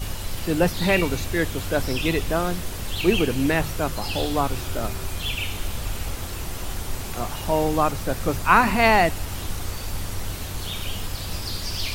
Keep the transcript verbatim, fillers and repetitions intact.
said, let's handle the spiritual stuff and get it done, we would have messed up a whole lot of stuff. A whole lot of stuff. Because I had